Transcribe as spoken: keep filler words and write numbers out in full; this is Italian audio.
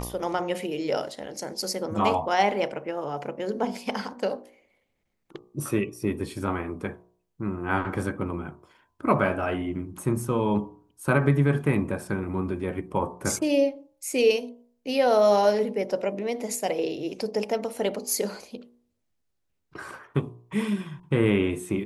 suo nome a mio figlio, cioè nel senso secondo me qua No, Harry è proprio, ha proprio sbagliato. sì, sì, decisamente. Mm, anche secondo me. Però beh, dai, nel senso, sarebbe divertente essere nel mondo di Harry Potter. Sì, sì, io ripeto, probabilmente starei tutto il tempo a fare pozioni. Eh sì,